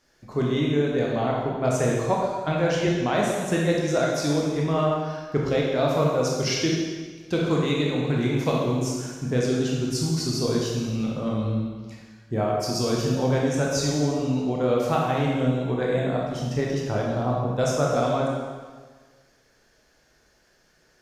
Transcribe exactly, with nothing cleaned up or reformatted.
Kollege, der Marco Marcel Koch, engagiert. Meistens sind ja diese Aktionen immer geprägt davon, dass bestimmte Kolleginnen und Kollegen von uns einen persönlichen Bezug zu solchen, ähm, ja, zu solchen Organisationen oder Vereinen oder ehrenamtlichen Tätigkeiten haben. Und das war damals